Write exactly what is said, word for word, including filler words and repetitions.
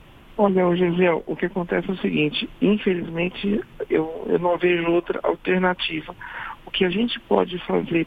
Olha, Gesiel, o que acontece é o seguinte, infelizmente eu, eu não vejo outra alternativa. O que a gente pode fazer